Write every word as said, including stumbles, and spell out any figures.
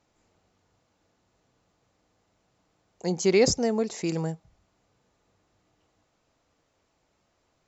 интересные мультфильмы